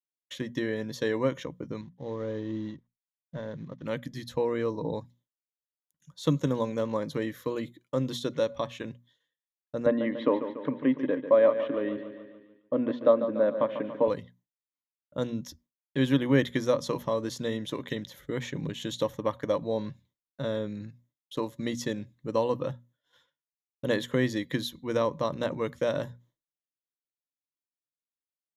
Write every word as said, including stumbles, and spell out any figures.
actually doing, say, a workshop with them, or a um, I don't know, like a tutorial or something along them lines, where you fully understood their passion, and then you sort of completed it by actually understanding their passion fully. And it was really weird, because that's sort of how this name sort of came to fruition, was just off the back of that one um, sort of meeting with Oliver. And it was crazy, because without that network there,